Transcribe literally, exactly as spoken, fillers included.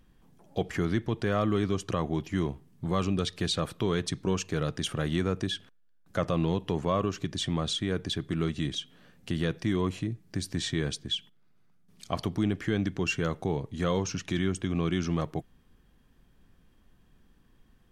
Οποιοδήποτε άλλο είδος τραγουδιού, βάζοντας και σε αυτό έτσι πρόσκαιρα τη σφραγίδα της, κατανοώ το βάρος και τη σημασία της επιλογής και γιατί όχι της θυσίας της. Αυτό που είναι πιο εντυπωσιακό για όσους κυρίως τη γνωρίζουμε από